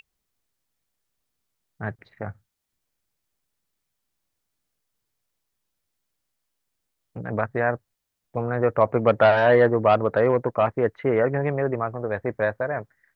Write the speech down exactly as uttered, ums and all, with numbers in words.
अच्छा। नहीं, बस यार तुमने जो टॉपिक बताया है या जो बात बताई वो तो काफी अच्छी है यार, क्योंकि मेरे दिमाग में तो वैसे ही प्रेशर है।